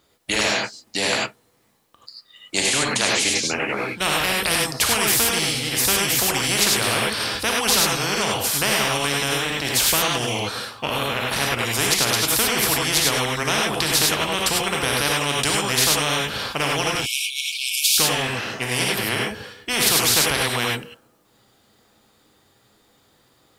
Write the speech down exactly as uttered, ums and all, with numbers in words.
Yeah, yeah. Yeah, you wouldn't take shit from anybody. No, and, and twenty, thirty, thirty, forty years ago, that was unheard of. Now, I mean, it's far more uh, happening these days. But thirty or forty years ago, when Renee walked in and said, I'm not talking about that, I'm not doing this, I don't, I don't want to be gone in the interview, you sort of stepped back and went,